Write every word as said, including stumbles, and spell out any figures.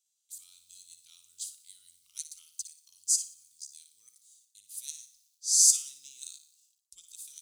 five million dollars for airing my content on somebody's network. In fact, sign me up. Put the fact